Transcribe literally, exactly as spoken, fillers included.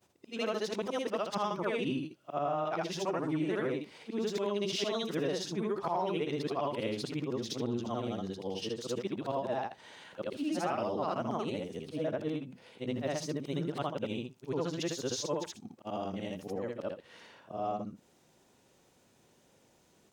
You know, just when you think about Tom Brady, uh, I just want to reiterate, he was going and shilling for this. We were calling it into, okay, so people just going to lose money on this bullshit. So people call that. He's got a lot of money. He's got a big investment in the company. He wasn't just a spokesman for it. Um,